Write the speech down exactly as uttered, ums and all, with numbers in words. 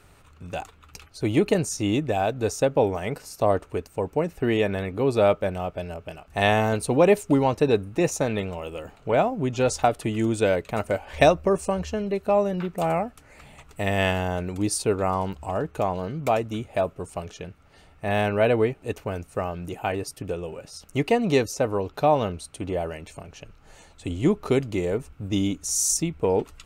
that. So you can see that the sepal length starts with four point three and then it goes up and up and up and up. And so what if we wanted a descending order? Well, we just have to use a kind of a helper function they call in dplyr, and we surround our column by the helper function. And right away, it went from the highest to the lowest. You can give several columns to the arrange function. So you could give the sepal